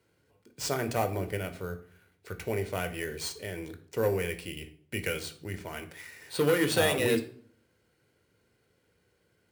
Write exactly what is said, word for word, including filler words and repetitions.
sign Todd Monken up for, for twenty-five years and throw away the key because we find. So what you're saying uh, is,